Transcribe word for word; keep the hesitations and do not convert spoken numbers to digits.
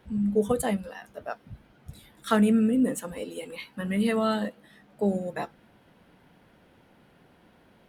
อืม กูเข้าใจมึงแหละ แต่แบบคราวนี้มันไม่เหมือนสมัยเรียนไง มันไม่ใช่ว่ากูแบบ